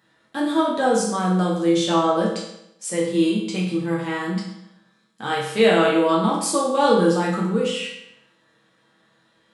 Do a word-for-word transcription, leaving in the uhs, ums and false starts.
"And how does my lovely Charlotte?" said he, taking her hand. "I fear you are not so well as I could wish."